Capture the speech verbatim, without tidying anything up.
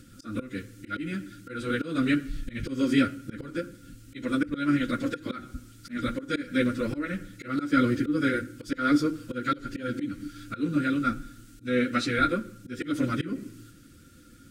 Sandor, que en la línea, pero sobre todo también en estos dos días de corte, importantes problemas en el transporte escolar, en el transporte de nuestros jóvenes que van hacia los institutos de José Cadalso o del Carlos Castilla del Pino, alumnos y alumnas de bachillerato, de ciclo formativo,